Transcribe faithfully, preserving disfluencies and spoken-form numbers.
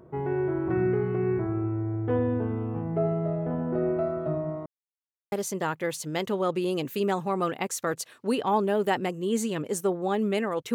Medicine doctors to mental well-being and female hormone experts, we all know that magnesium is the one mineral to